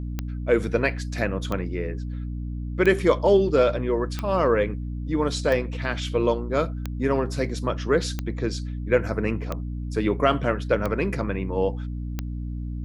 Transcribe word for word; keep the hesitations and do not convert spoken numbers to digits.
over the next ten or twenty years. But if you're older and you're retiring, you want to stay in cash for longer. You don't want to take as much risk because you don't have an income. So your grandparents don't have an income anymore.